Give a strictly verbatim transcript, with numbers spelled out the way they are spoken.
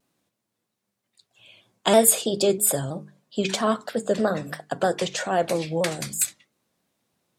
As he did so, he talked with the monk about the tribal wars.